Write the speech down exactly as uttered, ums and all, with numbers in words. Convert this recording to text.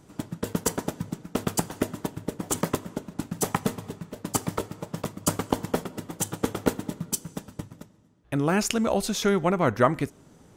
And last, let me also show you one of our drum kits.